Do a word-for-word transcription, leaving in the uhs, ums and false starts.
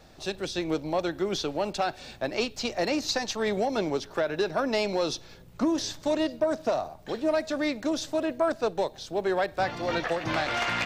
It's interesting with Mother Goose. At one time, an, eighteenth, an eighth century woman was credited. Her name was Goose-Footed Bertha. Would you like to read Goose-Footed Bertha books? We'll be right back to an important match.